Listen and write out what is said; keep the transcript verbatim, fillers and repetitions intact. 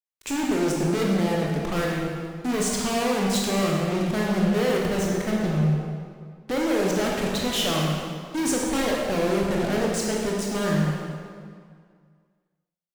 Druva is the big man of the party. He is tall and strong, and we find him very pleasant company. Then there is Doctor Tishon. He is a quiet fellow with an unexpected smile.